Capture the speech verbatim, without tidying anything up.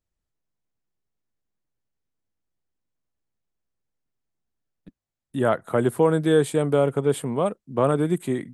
Ya Kaliforniya'da yaşayan bir arkadaşım var. Bana dedi ki